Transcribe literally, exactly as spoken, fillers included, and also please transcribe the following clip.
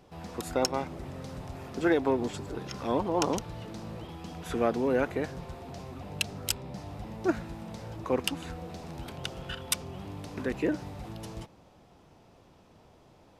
Podstawa. Czekaj, bo muszę... O, no, no. Suwadło jakie? Korpus. Dekiel.